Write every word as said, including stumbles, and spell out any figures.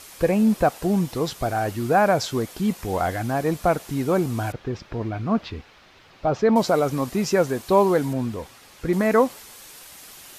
treinta puntos para ayudar a su equipo a ganar el partido el martes por la noche. Pasemos a las noticias de todo el mundo. Primero,